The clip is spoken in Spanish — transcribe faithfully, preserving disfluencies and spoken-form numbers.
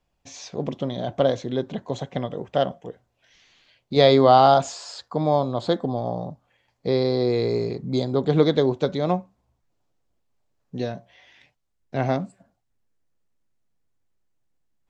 oportunidades para decirle tres cosas que no te gustaron, pues. Y ahí vas como, no sé, como eh, viendo qué es lo que te gusta a ti o no. Ya. Ajá.